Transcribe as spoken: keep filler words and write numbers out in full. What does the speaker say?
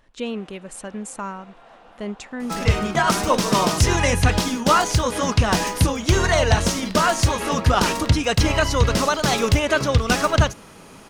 Jane gave a sudden sob, then turned to him.